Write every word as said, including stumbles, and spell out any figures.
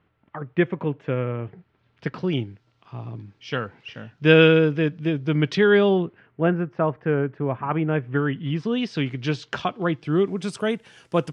are difficult to to clean. Um, sure, sure. The, the the the material lends itself to to a hobby knife very easily, so you could just cut right through it, which is great. But the